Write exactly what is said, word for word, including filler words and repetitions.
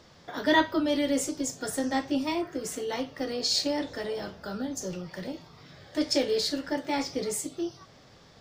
अगर आपको मेरी रेसिपीज़ पसंद आती हैं तो इसे लाइक करें, शेयर करें और कमेंट ज़रूर करें। तो चलिए शुरू करते हैं आज की रेसिपी।